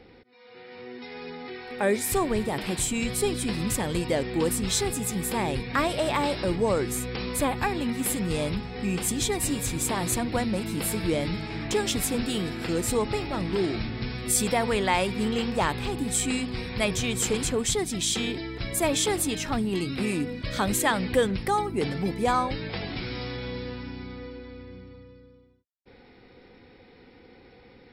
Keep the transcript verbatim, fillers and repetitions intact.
而作为亚太区最具影响力的国际设计竞赛 I A I Awards， 在二零一四年与集设计旗下相关媒体资源正式签订合作备忘录，期待未来引领亚太地区乃至全球设计师在设计创意领域航向更高远的目标。